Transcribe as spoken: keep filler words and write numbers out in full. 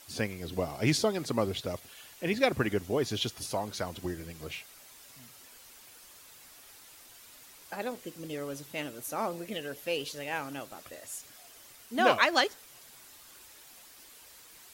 singing as well. He's sung in some other stuff, and he's got a pretty good voice. It's just the song sounds weird in English. I don't think Manira was a fan of the song. Looking at her face, she's like, I don't know about this. No, no. I liked